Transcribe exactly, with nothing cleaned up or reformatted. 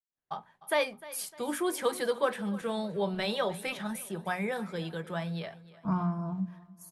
在读书求学的过程中，我没有非常喜欢任何一个专业。嗯